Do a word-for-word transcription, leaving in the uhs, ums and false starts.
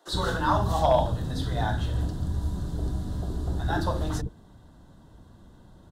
sort of an alcohol in this reaction, and that's what makes it